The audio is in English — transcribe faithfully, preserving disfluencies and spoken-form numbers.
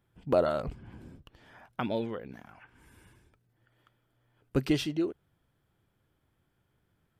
But uh, I'm over it now. But can she do it?